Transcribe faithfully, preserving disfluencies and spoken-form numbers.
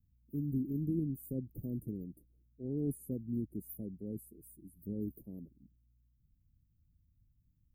In the Indian subcontinent, oral submucous fibrosis is very common.